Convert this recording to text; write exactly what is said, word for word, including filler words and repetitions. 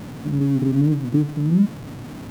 We will remove this one.